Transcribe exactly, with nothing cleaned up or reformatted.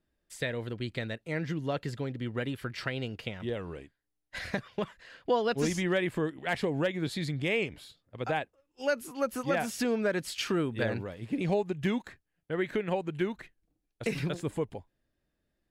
said over the weekend that Andrew Luck is going to be ready for training camp. Yeah, right. well, let's. Will he be ready for actual regular season games? How about that? Uh, let's let's yeah. let's assume that it's true, Ben. Yeah, right. Can he hold the Duke? Remember, he couldn't hold the Duke. That's, that's the football.